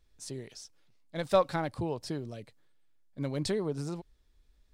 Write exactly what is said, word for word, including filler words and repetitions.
serious. And it felt kind of cool too. Like in the winter, with this is